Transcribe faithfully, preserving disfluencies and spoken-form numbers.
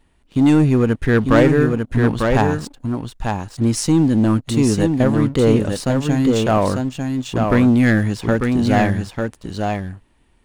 He knew he would appear brighter, would appear when, it brighter past. when it was past, and he seemed to know too that every day of sunshine and shower would bring nearer his heart's desire. His heart's desire.